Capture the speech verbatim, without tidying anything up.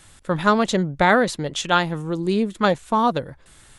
From how much embarrassment should I have relieved my father,